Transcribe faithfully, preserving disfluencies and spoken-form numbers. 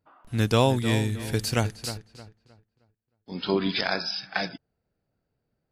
ندای فطرت. اونطوری که از